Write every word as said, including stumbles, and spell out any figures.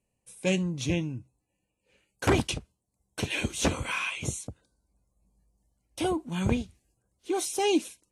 Fenjin. Quick, close your eyes. Don't worry, you're safe.